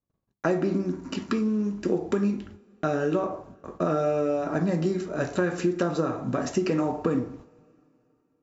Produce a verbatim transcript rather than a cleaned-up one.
I've been keeping to open it a lot. Uh, I mean, I give a try a few times, ah, but still cannot open.